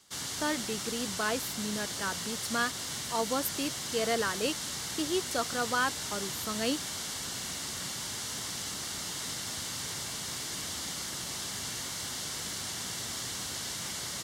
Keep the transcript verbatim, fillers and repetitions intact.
सत्तर डिग्री बाइस मिनटका बिचमा अवस्थित केरलाले केही चक्रवातहरूसँगै